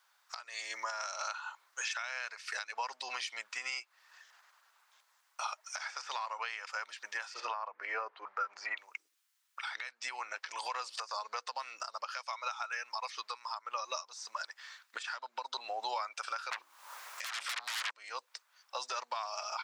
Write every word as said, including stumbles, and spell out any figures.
يعني ما مش عارف يعني برضو مش مديني احساس العربيه، فاهم؟ مش مديني احساس العربيات والبنزين والحاجات دي، وانك الغرز بتاعت العربيات طبعا انا بخاف اعملها حاليا، ما اعرفش قدام هعملها ولا لا، بس يعني مش حابب برضو الموضوع. انت في الاخر يعني عربيات قصدي اربع